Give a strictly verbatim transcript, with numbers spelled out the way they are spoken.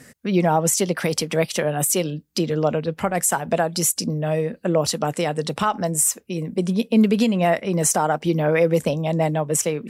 you know, I was still a creative director and I still did a lot of the product side, but I just didn't know a lot about the other departments. In, in the beginning, uh, in a startup, you know everything. And then obviously